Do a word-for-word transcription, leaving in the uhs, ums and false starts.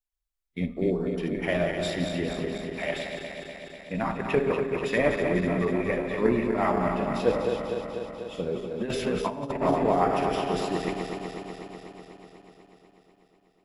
in order to have the C P S capacity. In our particular example, remember we had three Ironton cells, so this is only applied to specific